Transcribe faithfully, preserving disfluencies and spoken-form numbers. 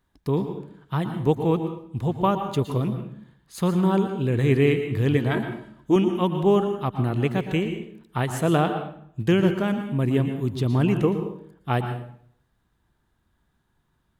ᱛᱚ ᱟᱡ ᱵᱚᱠᱚᱛ ᱵᱷᱳᱯᱟᱛ ᱡᱚᱠᱷᱚᱱ ᱥᱚᱨᱱᱟᱞ ᱞᱟᱹᱲᱦᱟᱹᱭ ᱨᱮ ᱜᱷᱟᱹᱞ ᱮᱱᱟ, ᱩᱱ ᱚᱠᱵᱚᱨ ᱟᱯᱱᱟᱨ ᱞᱮᱠᱟᱛᱮ ᱟᱡ ᱥᱟᱞᱟᱜ ᱫᱟᱹᱲ ᱟᱠᱟᱱ ᱢᱚᱨᱤᱭᱚᱢᱼᱩᱡᱼᱡᱟᱢᱟᱱᱤ ᱫᱚ ᱟᱡ